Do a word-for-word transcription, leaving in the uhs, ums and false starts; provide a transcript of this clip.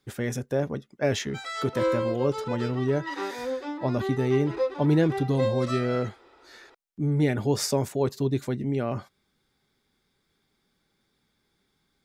fejezete, vagy első kötete volt, magyarul ugye, annak idején, ami nem tudom, hogy uh, milyen hosszan folytatódik, vagy mi a